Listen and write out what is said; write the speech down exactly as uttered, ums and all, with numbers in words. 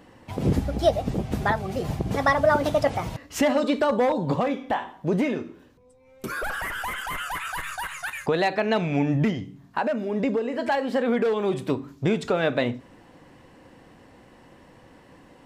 तो किए दे बारा मुंडी ना बारा बोला उठे के चट्टा से होजी तो बहु घइटा बुझिलु कोला करना मुंडी अबे मुंडी बोली तो ता विषय वीडियो बनौछ तू व्यूज कमे पई